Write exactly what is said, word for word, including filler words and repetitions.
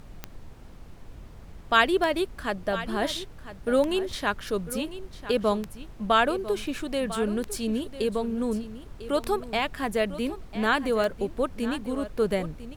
পারিবারিক খাদ্যাভ্যাস, রঙিন শাকসবজি এবং বাড়ন্ত শিশুদের জন্য চিনি এবং নুন প্রথম এক হাজার দিন না দেওয়ার ওপর তিনি গুরুত্ব দেন।